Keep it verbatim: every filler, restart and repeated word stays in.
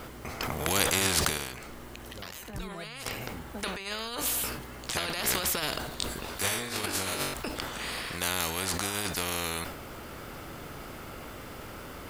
What is good? The rent, the bills. So that's what's up. That is what's up. Nah, what's good? The